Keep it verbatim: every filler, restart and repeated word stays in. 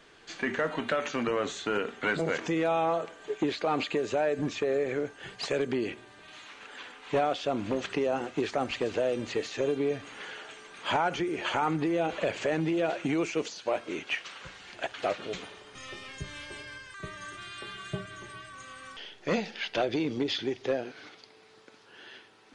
Te kako tačno da vas predstavite? Muftija Islamske zajednice Srbije. Ja sam muftija Islamske zajednice Srbije, Hadži Hamdija Efendija Jusuf Svahić. E, tako. E, šta vi mislite